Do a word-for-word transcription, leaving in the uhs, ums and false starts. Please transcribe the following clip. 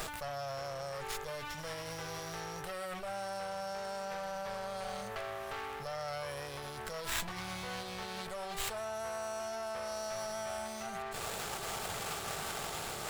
thoughts that linger last, like a sweet old sigh.